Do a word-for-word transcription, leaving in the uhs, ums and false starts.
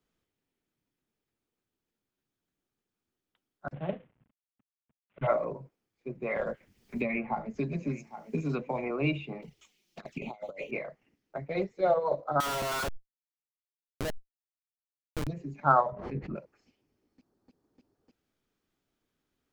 Okay. So, so there, there you have it. So this is this is a formulation that you have right here. Okay, so uh, this is how it looks.